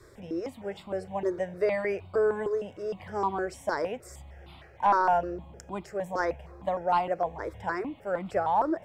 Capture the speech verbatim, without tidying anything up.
which was one of the very early e-commerce sites, um, which was like the ride of a lifetime for a job.